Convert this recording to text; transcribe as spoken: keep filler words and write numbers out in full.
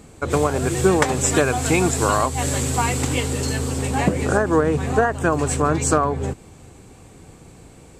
The one in Methuen instead of Kingsborough. Anyway, that film was fun, so